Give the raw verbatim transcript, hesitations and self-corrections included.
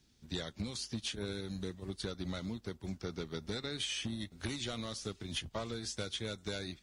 diagnostice evoluția din mai multe puncte de vedere și grija noastră principală este aceea de a-i